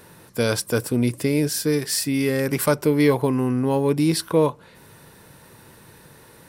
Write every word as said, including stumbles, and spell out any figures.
statunitense si è rifatto vivo con un nuovo disco